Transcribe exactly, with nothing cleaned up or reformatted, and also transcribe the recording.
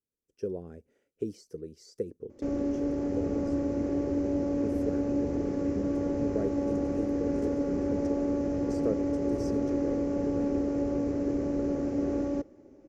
July hastily stapled to each of the bullets. He flapped it. The right ink handle and started to disintegrate.